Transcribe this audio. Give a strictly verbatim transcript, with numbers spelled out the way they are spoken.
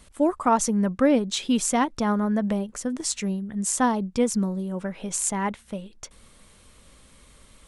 Before crossing the bridge, he sat down on the banks of the stream and sighed dismally over his sad fate.